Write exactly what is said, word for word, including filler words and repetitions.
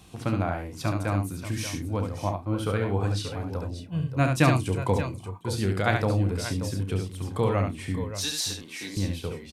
部分来像这样子去询问的话，他们说：“哎、欸，我很喜欢动物。嗯”那这样子就够了，就是有一个爱动物的心，是不是就足够让你去支持你去念兽医？